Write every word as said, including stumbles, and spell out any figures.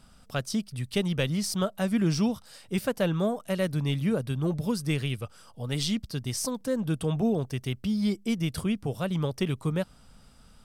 La pratique du cannibalisme a vu le jour et fatalement, elle a donné lieu à de nombreuses dérives. En Égypte, des centaines de tombeaux ont été pillés et détruits pour alimenter le commerce.